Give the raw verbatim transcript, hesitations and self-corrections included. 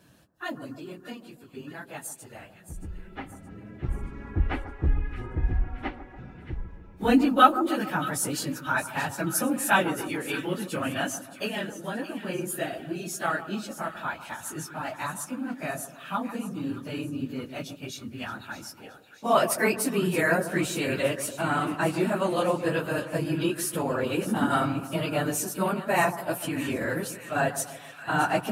Hi, Wendy, and thank you for being our guest today. Wendy, welcome to the Conversations Podcast. I'm so excited that you're able to join us. And one of the ways that we start each of our podcasts is by asking our guests how they knew they needed education beyond high school. Well, it's great to be here. I appreciate it. Um, I do have a little bit of a, a unique story. Um, and again, this is going back a few years, but uh, I can